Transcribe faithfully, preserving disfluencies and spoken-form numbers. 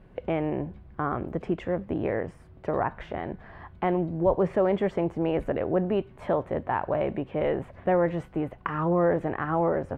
in um, the Teacher of the Year's direction. And what was so interesting to me is that it would be tilted that way because there were just these hours and hours of